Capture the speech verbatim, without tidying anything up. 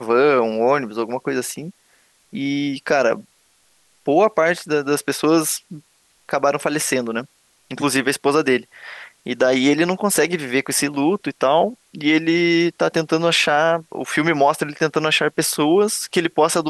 van, um ônibus, alguma coisa assim. E, cara, boa parte da- das pessoas acabaram falecendo, né? Inclusive a esposa dele. E daí ele não consegue viver com esse luto e tal. E ele tá tentando achar. O filme mostra ele tentando achar pessoas que ele possa